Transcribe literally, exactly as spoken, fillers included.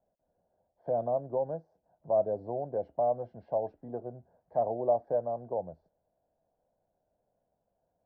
Fernán Gómez war der Sohn der spanischen Schauspielerin Carola Fernán Gómez.